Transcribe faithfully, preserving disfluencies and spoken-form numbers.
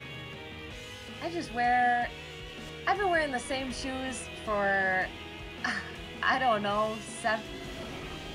I just wear... I've been wearing the same shoes for, I don't know, seven,